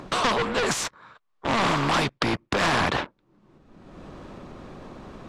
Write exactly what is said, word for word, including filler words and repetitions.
Oh, this oh, might be bad.